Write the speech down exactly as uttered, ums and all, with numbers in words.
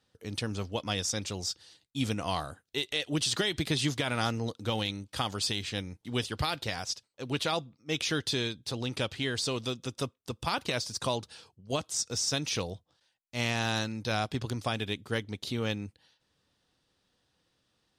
in terms of what my essentials even are, it, it, which is great because you've got an ongoing conversation with your podcast, which I'll make sure to to link up here. So the the the, the podcast is called What's Essential, and uh, people can find it at Greg McKeown